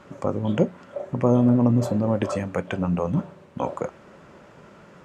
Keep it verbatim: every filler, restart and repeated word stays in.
അപ്പോൾ അതുകൊണ്ട് അപ്പോൾ അത് നിങ്ങളൊന്ന് സ്വന്തമായിട്ട് ചെയ്യാൻ പറ്റുന്നുണ്ടോ എന്ന് നോക്കുക.